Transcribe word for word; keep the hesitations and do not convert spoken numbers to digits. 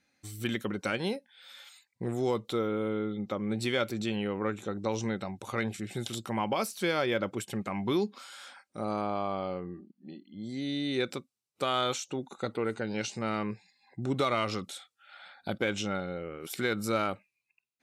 в Великобритании. Вот, там на девятый день ее вроде как должны там похоронить в Вестминстерском аббатстве, а я, допустим, там был. И это та штука, которая, конечно, будоражит. Опять же, вслед за